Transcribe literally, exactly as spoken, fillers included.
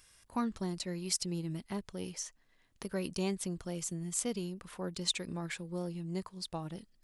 Cornplanter used to meet him at Epply's, the great dancing place in the city, before District Marshal William Nichols bought it.